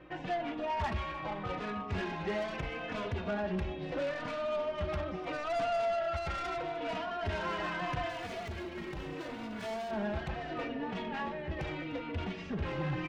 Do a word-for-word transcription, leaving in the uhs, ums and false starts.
So, so, so,